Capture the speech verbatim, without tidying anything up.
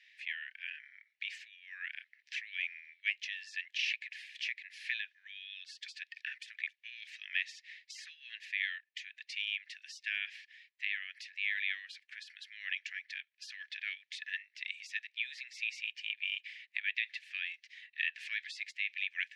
If you're, um, before um, throwing wedges and chicken, chicken fillet rolls, just an absolutely awful mess. So unfair to the team, to the staff, there until the early hours of Christmas morning trying to sort it out. And he said that using C C T V, they've identified uh, the five or six day, I believe we're at the